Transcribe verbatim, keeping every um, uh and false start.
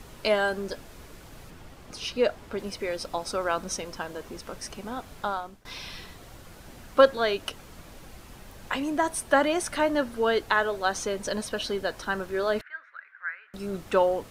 and she got Britney Spears also around the same time that these books came out. Um, but like, I mean, that's that is kind of what adolescence, and especially that time of your life, feels like, right? You don't